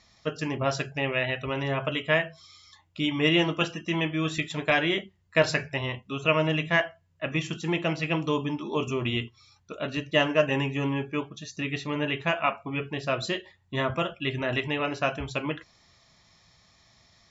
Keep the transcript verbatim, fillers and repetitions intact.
पद से निभा सकते हैं वह है। तो मैंने यहाँ पर लिखा है कि मेरी अनुपस्थिति में भी वो शिक्षण कार्य कर सकते हैं। दूसरा मैंने लिखा है अभिसूची में कम से कम दो बिंदु और जोड़िए। तो अर्जित ज्ञान का दैनिक जीवन में उपयोग कुछ इस तरीके से मैंने लिखा, आपको भी अपने हिसाब से यहाँ पर लिखना है। लिखने के बाद साथ में सबमिट